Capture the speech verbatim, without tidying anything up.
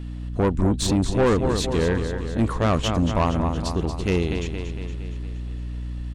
Poor Brute seemed horribly scared and crouched in the bottom of its little cage.